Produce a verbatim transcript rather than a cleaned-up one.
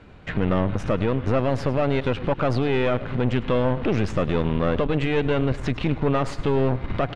Na stadion. Zaawansowanie też pokazuje, jak będzie to duży stadion. To będzie jeden z tych kilkunastu takich